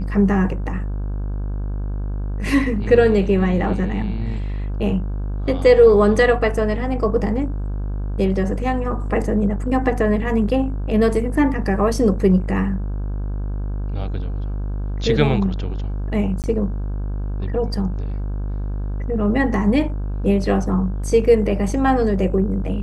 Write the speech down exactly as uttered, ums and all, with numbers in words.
감당하겠다. 그런 얘기 많이 나오잖아요. 예, 실제로 원자력 발전을 하는 것보다는 예를 들어서 태양력 발전이나 풍력 발전을 하는 게 에너지 생산 단가가 훨씬 높으니까. 아, 그죠, 그죠. 지금은 그럼, 그렇죠, 그죠. 네, 지금 네, 그렇죠. 네. 그러면 나는 예를 들어서 지금 내가 십만 원을 내고 있는데